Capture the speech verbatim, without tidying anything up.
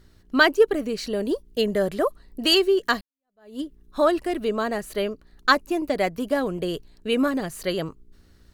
మధ్యప్రదేశ్లోని ఇండోర్లో దేవీ అహిల్యాబాయి హోల్కర్ విమానాశ్రయం అత్యంత రద్దీగా ఉండే విమానాశ్రయం.